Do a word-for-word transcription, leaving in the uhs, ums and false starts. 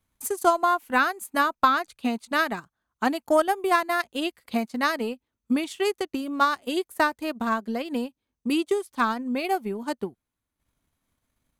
શોમાં ફ્રાન્સના પાંચ ખેંચનારા અને કોલંબિયાના એક ખેંચનારે મિશ્રિત ટીમમાં એક સાથે ભાગ લઈને બીજું સ્થાન મેળવ્યું હતું.